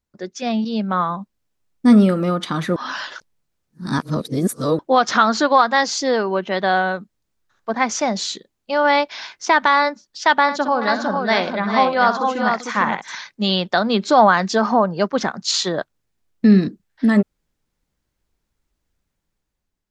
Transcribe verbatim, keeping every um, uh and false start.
的建议吗？那你有没有尝试过啊？我尝试过，但是我觉得不太现实，因为下班下班之后人很累，然后又要出去买菜，你等你做完之后，你又不想吃。嗯，那